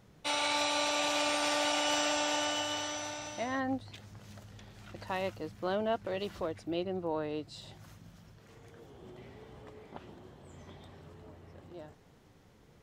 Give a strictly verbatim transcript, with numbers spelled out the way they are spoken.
And the kayak is blown up, ready for its maiden voyage.